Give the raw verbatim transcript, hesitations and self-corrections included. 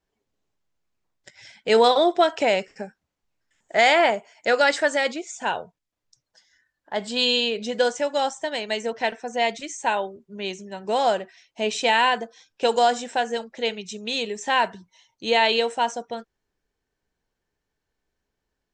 Eu amo panqueca. É, eu gosto de fazer a de sal. A de, de doce eu gosto também, mas eu quero fazer a de sal mesmo agora, recheada, que eu gosto de fazer um creme de milho, sabe? E aí eu faço a pan...